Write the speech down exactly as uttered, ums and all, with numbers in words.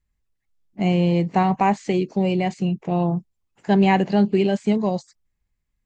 É, dar um passeio com ele assim, pra caminhada tranquila, assim eu gosto.